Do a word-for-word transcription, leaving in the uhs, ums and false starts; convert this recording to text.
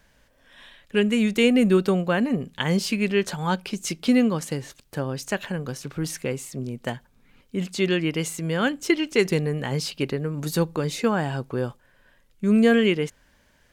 그런데 유대인의 노동과는 안식일을 정확히 지키는 것에서부터 시작하는 것을 볼 수가 있습니다. 일주일을 일했으면 칠 일째 되는 안식일에는 무조건 쉬어야 하고요. 육 년을 일했